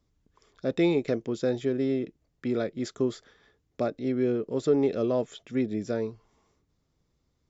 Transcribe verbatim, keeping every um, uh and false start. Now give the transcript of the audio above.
I think it can potentially be like East Coast but it will also need a lot of redesign